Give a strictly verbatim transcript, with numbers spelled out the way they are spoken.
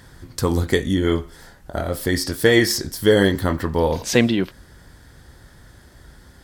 to look at you uh, face to face. It's very uncomfortable. Same to you.